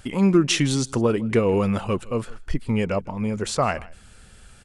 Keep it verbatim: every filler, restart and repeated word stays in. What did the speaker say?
The angler chooses to let it go in the hope of picking it up on the other side.